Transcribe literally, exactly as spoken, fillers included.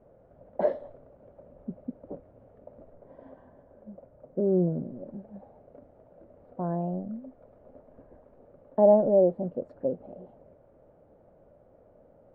mm. Fine. I don't really think it's creepy.